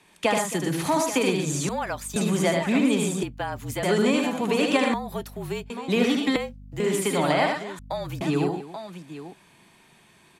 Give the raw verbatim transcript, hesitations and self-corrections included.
Cast de France Télévisions. Alors s'il vous a plu, n'hésitez pas à vous abonner. Vous pouvez également retrouver les replays de C'est dans l'air en vidéo.